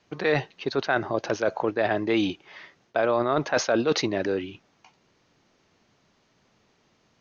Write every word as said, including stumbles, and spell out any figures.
ده که تو تنها تذکر دهنده ای، بر آنان تسلطی نداری.